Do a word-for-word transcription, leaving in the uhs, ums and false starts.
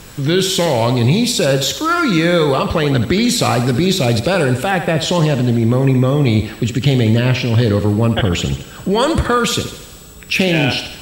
this song, and he said, screw you, I'm playing the B-side, the B-side's better. In fact, that song happened to be Moni Moni, which became a national hit over one person. One person changed yeah.